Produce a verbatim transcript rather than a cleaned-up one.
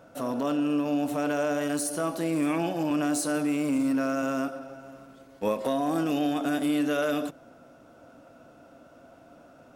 فضلوا فلا يستطيعون سبيلا وقالوا أئذا